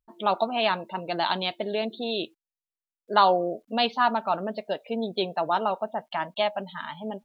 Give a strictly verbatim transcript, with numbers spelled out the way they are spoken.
เราก็พยายามทำกันแล้วอันนี้เป็นเรื่องที่เราไม่ทราบมาก่อนว่ามันจะเกิดขึ้นจริงๆแต่ว่าเราก็จัดการแก้ปัญหาให้มัน